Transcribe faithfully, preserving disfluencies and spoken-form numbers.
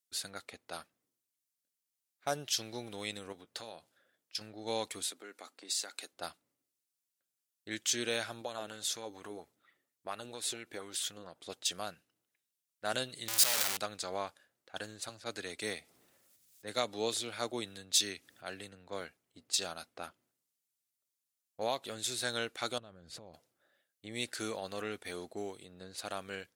생각했다. 한 중국 노인으로부터 중국어 교습을 받기 시작했다. 일주일에 한 번 하는 수업으로 많은 것을 배울 수는 없었지만 나는 인사 담당자와 다른 상사들에게 내가 무엇을 하고 있는지 알리는 걸 잊지 않았다. 어학 연수생을 파견하면서 이미 그 언어를 배우고 있는 사람을